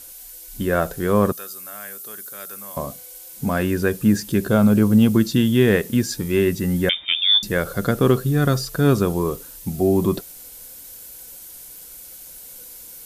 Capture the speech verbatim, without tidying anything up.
Я твердо знаю только одно. Мои записки канули в небытие, и сведения о тех, о которых я рассказываю, будут